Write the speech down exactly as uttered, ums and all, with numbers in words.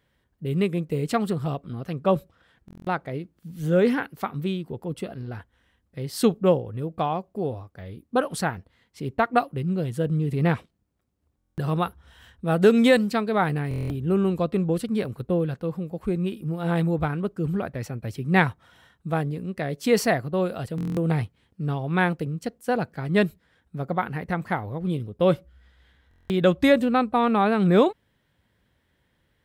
đến nền kinh tế trong trường hợp nó thành công. Là cái giới hạn phạm vi của câu chuyện là cái sụp đổ nếu có của cái bất động sản sẽ tác động đến người dân như thế nào. Được không ạ? Và đương nhiên trong cái bài này thì luôn luôn có tuyên bố trách nhiệm của tôi là tôi không có khuyên nghị mua ai mua bán bất cứ một loại tài sản tài chính nào. Và những cái chia sẻ của tôi ở trong video này nó mang tính chất rất là cá nhân và các bạn hãy tham khảo góc nhìn của tôi. Thì đầu tiên chúng ta nói rằng nếu